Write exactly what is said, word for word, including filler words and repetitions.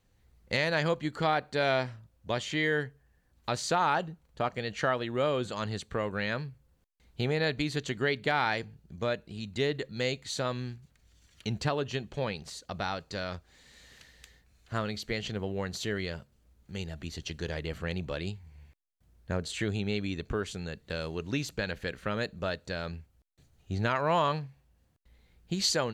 And I hope you caught uh, Bashir Assad talking to Charlie Rose on his program. He may not be such a great guy, but he did make some intelligent points about uh, how an expansion of a war in Syria may not be such a good idea for anybody. Now, it's true he may be the person that uh, would least benefit from it, but um, he's not wrong. He's so